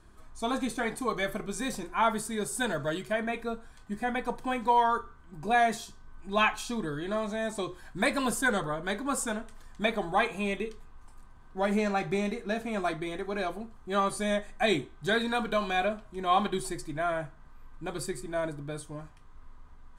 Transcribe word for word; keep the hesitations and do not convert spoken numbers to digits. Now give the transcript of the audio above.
So let's get straight into it, man. For the position, obviously a center, bro. You can't make a you can't make a point guard glass lock shooter. You know what I'm saying? So make him a center, bro. Make him a center. Make him right-handed. Right hand like Bandit, left hand like Bandit, whatever. You know what I'm saying? Hey, jersey number don't matter. You know, I'm gonna do sixty-nine. Number sixty-nine is the best one.